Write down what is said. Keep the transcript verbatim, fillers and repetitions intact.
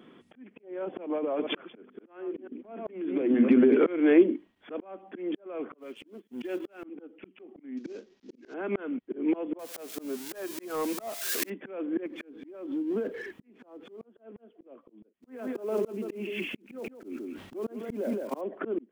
Türkiye yasaları açıkçası. Partiyizle ilgili örneğin Sabahat Tuncel arkadaşımız cezaevinde tutukluydu. Hemen mazbatasını verdiği anda itiraz dilekçesi yazıldı. Bir saat sonra serbest bırakıldı. Bu yasalarda bir değişiklik yoktur. Dolayısıyla halkın